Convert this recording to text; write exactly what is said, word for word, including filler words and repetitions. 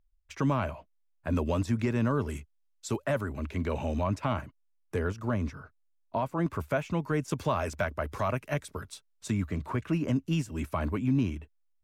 extra mile, and the ones who get in early so everyone can go home on time. There's Grainger, offering professional-grade supplies backed by product experts so you can quickly and easily find what you need.